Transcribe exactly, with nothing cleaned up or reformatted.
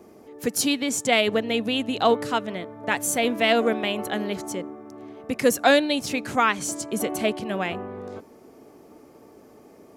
For to this day, when they read the Old Covenant, that same veil remains unlifted, because only through Christ is it taken away.